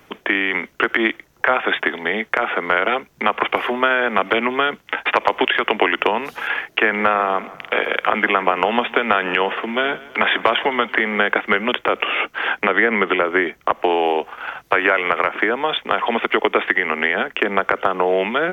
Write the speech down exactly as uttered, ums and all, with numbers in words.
ότι πρέπει κάθε στιγμή, κάθε μέρα να προσπαθούμε να μπαίνουμε στα παπούτσια των πολιτών και να ε, αντιλαμβανόμαστε, να νιώθουμε, να συμβάσουμε με την καθημερινότητά τους. Να βγαίνουμε δηλαδή από τα γυάλινα γραφεία μας, να ερχόμαστε πιο κοντά στην κοινωνία και να κατανοούμε